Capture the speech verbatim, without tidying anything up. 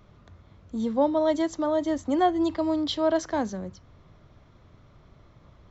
его молодец молодец не надо никому ничего рассказывать